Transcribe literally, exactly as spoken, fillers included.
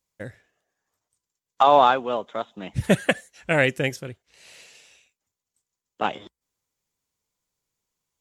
Oh, I will. Trust me. All right. Thanks, buddy. Bye.